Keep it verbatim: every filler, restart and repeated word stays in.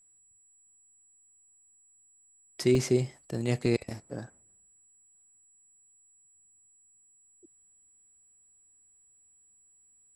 Sí, sí, tendrías que...